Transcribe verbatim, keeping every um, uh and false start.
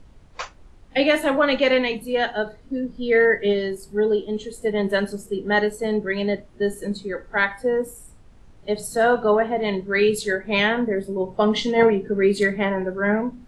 I guess I want to get an idea of who here is really interested in dental sleep medicine, bringing it, this into your practice. If so, go ahead and raise your hand. There's a little function there where you can raise your hand in the room.